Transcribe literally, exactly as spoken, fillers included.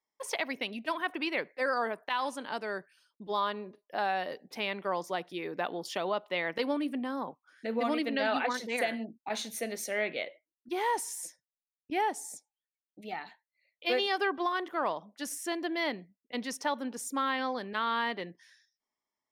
to everything. You don't have to be there. There are a thousand other blonde, uh, tan girls like you that will show up there. They won't even know. They won't, they won't even, even know. know you I should there. send. I should send a surrogate. Yes. Yes. Yeah. Any but, other blonde girl, just send them in and just tell them to smile and nod and